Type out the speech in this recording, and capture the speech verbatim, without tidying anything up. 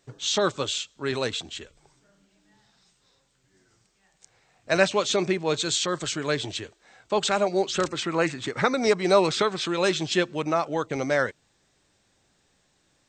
surface relationship. And that's what some people, it's just surface relationship. Folks, I don't want surface relationship. How many of you know a surface relationship would not work in a marriage?